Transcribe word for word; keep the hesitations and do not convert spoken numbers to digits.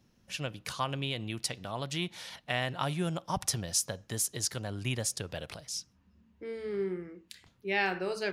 of economy and new technology? And are you an optimist that this is going to lead us to a better place? Mm, yeah, those are